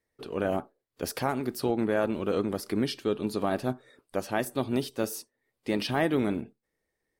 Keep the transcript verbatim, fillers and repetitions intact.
oder dass Karten gezogen werden oder irgendwas gemischt wird und so weiter, das heißt noch nicht, dass die Entscheidungen